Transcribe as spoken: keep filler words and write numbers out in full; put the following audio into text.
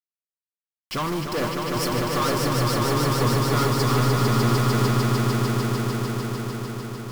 Johnny Depp is reprising his role from the